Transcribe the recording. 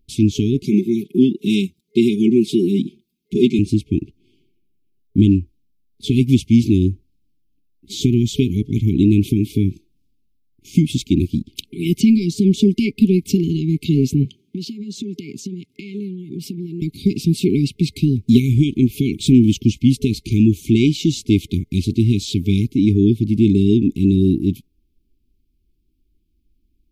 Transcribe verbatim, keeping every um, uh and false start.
sin sovekammerat ud af det her hul, man sidder i, på et eller andet tidspunkt, men så ikke vil spise noget, så er det også svært at opretholde en eller anden form for fysisk energi. Jeg tænker, som soldat kan du ikke tillade dig at være kredsen. Hvis jeg var soldat, så med alle indrømmelser, så ville jeg nok højst sandsynligt spise kød. Jeg har hørt om folk, som vil skulle spise deres camouflagestifter, altså det her sværte i hovedet, fordi det er lavet af noget, et